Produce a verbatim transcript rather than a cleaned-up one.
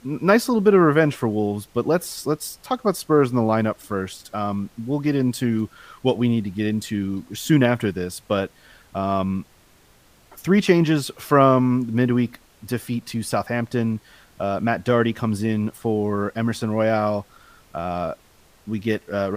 nice little bit of revenge for Wolves, but let's let's talk about Spurs in the lineup first. Um, we'll get into what we need to get into soon after this, but um, three changes from the midweek defeat to Southampton. Uh, Matt Doherty comes in for Emerson Royale. Uh, we get uh,